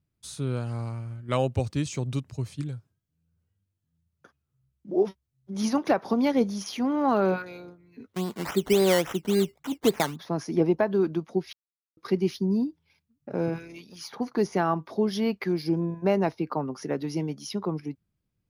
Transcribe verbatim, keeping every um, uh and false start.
Ça l'a emporté sur d'autres profils? Bon, disons que la première édition, heu, on on c'était, heu, c'était toutes des femmes. Enfin, c'est il y avait pas de de profil prédéfini. Heu, il se trouve que c'est un projet que je mène à Fécamp, donc c'est la deuxième édition comme je le